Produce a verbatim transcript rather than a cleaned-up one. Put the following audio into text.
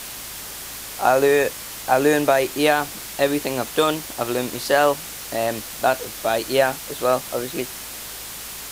I learn, I learn by ear everything I've done. I've learned myself, um, that by ear as well, obviously.